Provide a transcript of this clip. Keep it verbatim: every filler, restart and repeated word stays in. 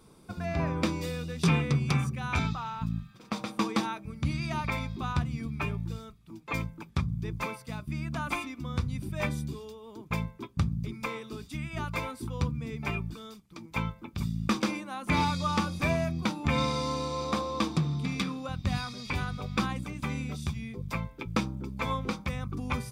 Eu deixei escapar, foi a agonia que pariu meu canto. Depois que a vida se manifestou, em melodia transformei meu canto. E nas águas ecoou que o eterno já não mais existe. Como o tempo